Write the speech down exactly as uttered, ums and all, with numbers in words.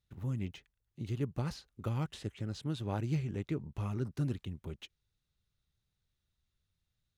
وٲنج ییٚلہ بس گھاٹ سیکشنس منٛز واریاہہِ لٹہ بالہ دٔنٛدر کنۍ پچ۔